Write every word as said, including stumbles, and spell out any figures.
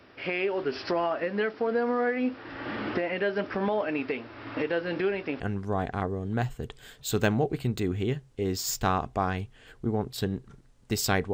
hay or the straw in there for them already, then it doesn't promote anything. It doesn't do anything. And write our own method. So then what we can do here is start by, we want to decide what